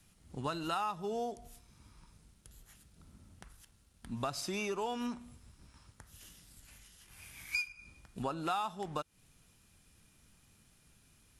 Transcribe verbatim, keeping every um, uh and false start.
वल्लाहु बसीरुम वल्लाहु